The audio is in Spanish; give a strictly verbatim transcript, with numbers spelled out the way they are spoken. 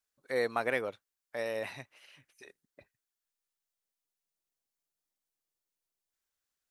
Eh, McGregor. Eh, sí,